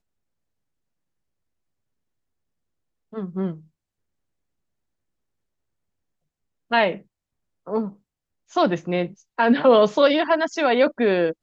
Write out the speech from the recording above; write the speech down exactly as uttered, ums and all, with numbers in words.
うんうん。はい。うん。そうですね。あの、そういう話はよく